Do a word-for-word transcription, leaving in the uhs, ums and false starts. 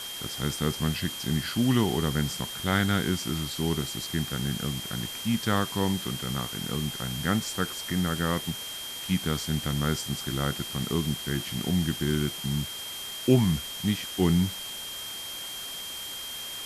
Das heißt also, man schickt es in die Schule oder wenn es noch kleiner ist, ist es so, dass das Kind dann in irgendeine Kita kommt und danach in irgendeinen Ganztagskindergarten. Kitas sind dann meistens geleitet von irgendwelchen umgebildeten, um, nicht un,